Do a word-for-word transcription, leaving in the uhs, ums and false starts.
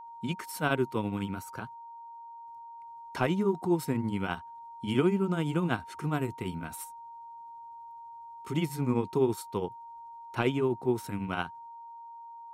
いくつあると思いますか？太陽光線にはいろいろな色が含まれています。プリズムを通すと太陽光線は